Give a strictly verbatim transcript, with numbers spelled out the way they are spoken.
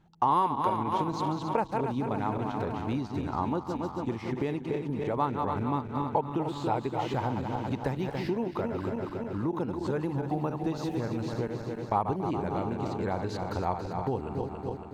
عام کنونشنس منٛز پرٛٮ۪تھ ؤرۍ مناونٕچ تجویز دِنہٕ آمٕژ ییٚلہِ شُپینٕکۍ أکۍ جوان رہنما عبدالصادق شاہن یہِ تحریک شروٗع کرنہٕ لوٗکن ظٲلم حکوٗمت دٔسۍ پھیرنس پٮ۪ٹھ پابندی لگاونہٕ کِس ارادس خٕلاف بولُن۔